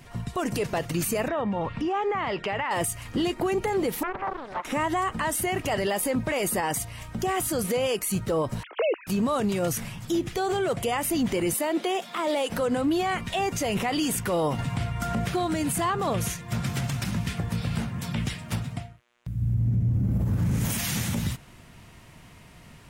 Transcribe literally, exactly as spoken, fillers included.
Porque Patricia Romo y Ana Alcaraz le cuentan de forma relajada acerca de las empresas, casos de éxito, testimonios y todo lo que hace interesante a la economía hecha en Jalisco. ¡Comenzamos!